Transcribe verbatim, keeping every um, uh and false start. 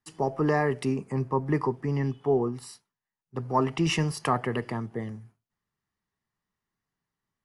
His popularity in public opinion polls, the politician started a campaign.